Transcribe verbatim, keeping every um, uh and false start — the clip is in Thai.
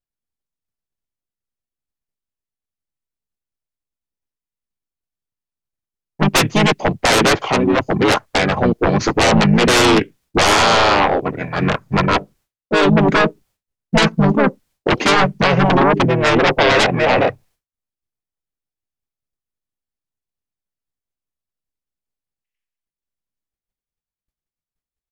มันเป็นที่ที่ผมไปได้ครั้งเดียวผมไม่อยากไปนะฮ่องกงรู้สึกว่ามันไม่ได้ว้าวมันอย่างนั้นอ่ะมันแบบเออมันก็นะมันก็โอเคไปให้มันรู้ว่าเป็นยังไงแล้วก็พอแล้วไม่เอาแล้ว